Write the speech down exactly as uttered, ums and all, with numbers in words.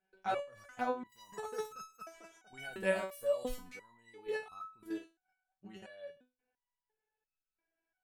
how, how we had the F L from Germany, we had Aquavit, we had